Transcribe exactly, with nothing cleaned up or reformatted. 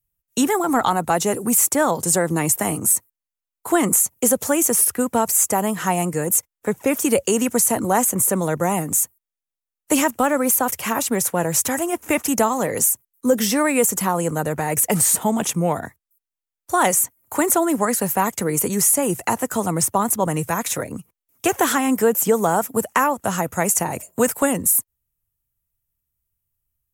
Even when we're on a budget, we still deserve nice things. Quince is a place to scoop up stunning high-end goods for fifty to eighty percent less than similar brands. They have buttery soft cashmere sweaters starting at fifty dollars, luxurious Italian leather bags, and so much more. Plus, Quince only works with factories that use safe, ethical, and responsible manufacturing. Get the high-end goods you'll love without the high price tag with Quince.